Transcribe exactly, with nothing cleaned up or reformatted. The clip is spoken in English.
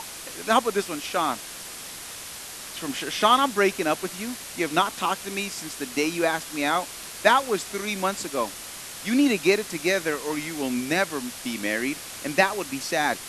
How about this one, Sean? It's from Sean, I'm breaking up with you. You have not talked to me since the day you asked me out. That was three months ago. You need to get it together or you will never be married, and that would be sad.